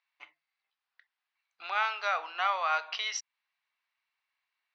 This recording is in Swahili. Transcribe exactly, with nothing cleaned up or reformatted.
mwanga unaoakisi